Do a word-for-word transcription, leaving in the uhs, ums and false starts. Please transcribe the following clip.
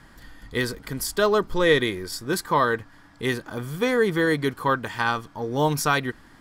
is Constellar Pleiades. This card is a very, very good card to have alongside your...